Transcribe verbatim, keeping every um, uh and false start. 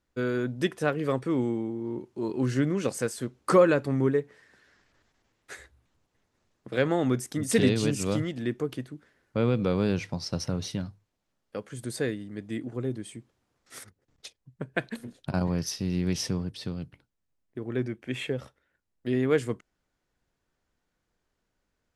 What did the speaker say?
euh, dès que tu arrives un peu au, au, au genou, genre ça se colle à ton mollet. Vraiment en mode skinny. Tu Ok, sais, les ouais, jeans je vois. skinny de l'époque et tout. Ouais, ouais, bah ouais, je pense à ça aussi, hein. Et en plus de ça, ils mettent des ourlets dessus. Ah ouais, c'est oui, c'est horrible, c'est horrible. Des ourlets de pêcheurs. Mais ouais, je vois